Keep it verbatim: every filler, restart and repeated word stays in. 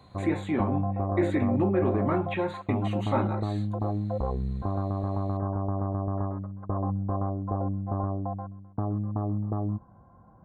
Asociación es el número de manchas en sus alas.